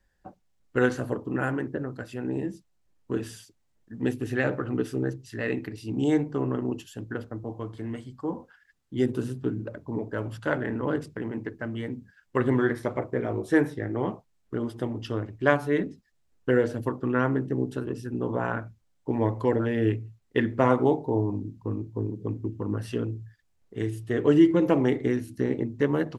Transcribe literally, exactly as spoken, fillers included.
Pero desafortunadamente en ocasiones, pues mi especialidad, por ejemplo, es una especialidad en crecimiento, no hay muchos empleos tampoco aquí en México, y entonces pues como que a buscarle, ¿no? Experimenté también, por ejemplo, esta parte de la docencia, ¿no? Me gusta mucho dar clases, pero desafortunadamente muchas veces no va como acorde el pago con, con, con, con tu formación. Este, oye, y cuéntame, este, en tema de tu